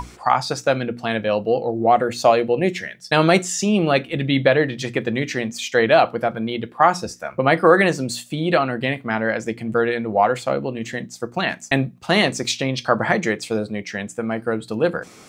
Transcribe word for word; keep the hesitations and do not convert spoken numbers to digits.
process them into plant available or water soluble nutrients. Now, it might seem like it'd be better to just get the nutrients straight up without the need to process them, but microorganisms feed on organic matter as they convert it into water soluble nutrients for plants, and plants exchange carbohydrates for those nutrients that microbes deliver.